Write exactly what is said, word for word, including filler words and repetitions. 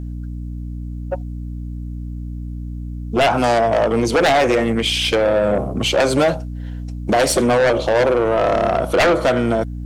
لا احنا بالنسبه لي عادي يعني مش مش ازمه. بحس ان هو الحوار آه، في الاول كان